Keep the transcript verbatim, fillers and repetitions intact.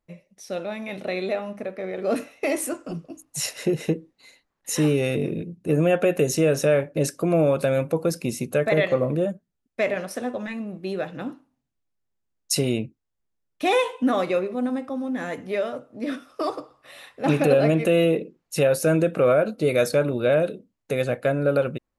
Solo en El Rey León creo que vi algo de eso. Sí, eh, es muy apetecida, o sea, es como también un poco exquisita acá de Pero, Colombia. pero no se la comen vivas, ¿no? Sí, ¿Qué? No, yo vivo no me como nada. Yo, yo, la verdad que literalmente, si ya están de probar, llegas al lugar, te sacan la larvita